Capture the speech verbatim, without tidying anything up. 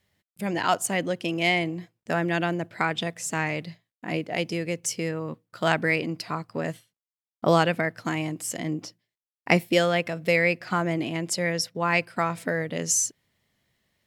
from the outside looking in, though I'm not on the project side, I, I do get to collaborate and talk with a lot of our clients. And I feel like a very common answer is why Crawford is